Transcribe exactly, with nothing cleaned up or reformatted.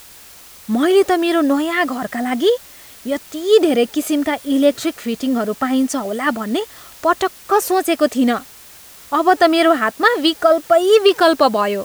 मैले त मेरो नयाँ घरका लागि यति धेरै किसिमका इलेक्ट्रिक फिटिङहरू पाइन्छ होला भन्ने पटक्क सोचेको थिइनँ। अब त मेरो हातमा विकल्पै विकल्प भयो।